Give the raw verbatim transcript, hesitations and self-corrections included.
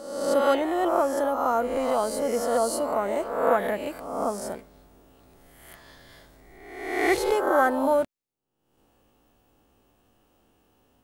So polynomial function of R two is also, this is also called a quadratic function. Let us take one more